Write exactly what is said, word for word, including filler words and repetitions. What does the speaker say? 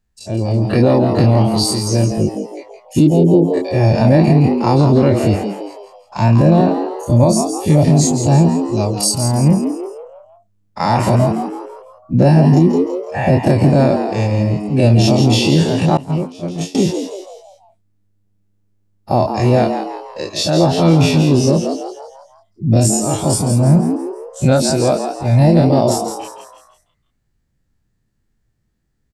ألوان كده، وممكن نروح وسط الزنقل. في برضه أماكن عاوز أخدرك فيها. عندنا في مصر في مكان اسمه دهب، لو تسمع عنه. عارفة أنا دهب دي حتة كده جاية من شرم الشيخ، أكيد عارفة شرم الشيخ. اه هي شبه شرم الشيخ بالظبط، بس أرخص منها في نفس الوقت، يعني هي جنبها أصلا.